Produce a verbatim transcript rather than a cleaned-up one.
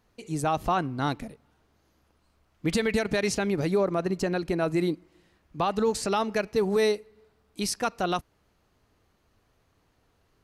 इजाफा ना करे। मीठे मीठे और प्यारे इस्लामी भाइयों और मदनी चैनल के नाज़रीन, बाद लोग सलाम करते हुए इसका तलफ़